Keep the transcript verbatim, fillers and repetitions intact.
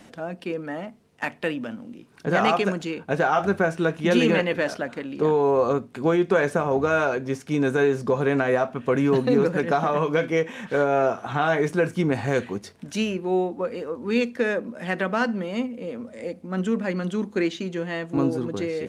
था कि मैं एक्टर ही बनूंगी। अच्छा, यानी कि मुझे अच्छा आपने फैसला किया? जी, लेकिन मैंने फैसला कर लिया। तो कोई तो ऐसा होगा जिसकी नज़र इस गौहरे नायाब पे पड़ी होगी, उसने कहा होगा कि हाँ इस लड़की में है कुछ। जी, वो वो एक हैदराबाद में एक मंजूर भाई मंजूर कुरैशी जो है वो मुझे